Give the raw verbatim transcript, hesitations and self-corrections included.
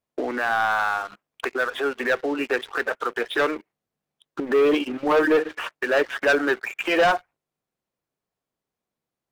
una declaración de utilidad pública y sujeta a expropiación de inmuebles de la ex Galme Pesquera,